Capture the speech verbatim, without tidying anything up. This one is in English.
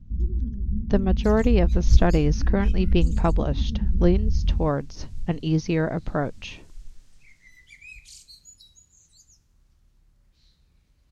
The majority of the studies currently being published leans towards an easier approach.